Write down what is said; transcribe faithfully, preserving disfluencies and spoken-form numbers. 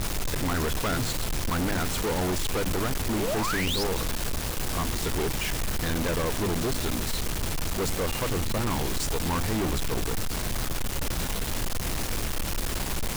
At my request, my mats were always spread directly facing the door, opposite which, and at a little distance, was the hut of boughs that Marheya was building.